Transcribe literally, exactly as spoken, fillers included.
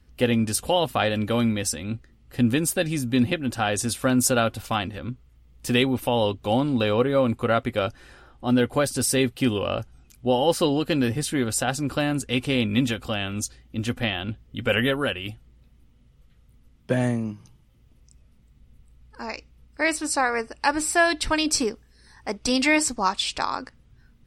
getting disqualified and going missing. Convinced that he's been hypnotized, his friends set out to find him. Today we follow Gon, Leorio, and Kurapika on their quest to save Killua, while also looking into the history of assassin clans, aka ninja clans, in Japan. You better get ready. Bang. Alright, first we'll start with episode twenty-two, A Dangerous Watchdog.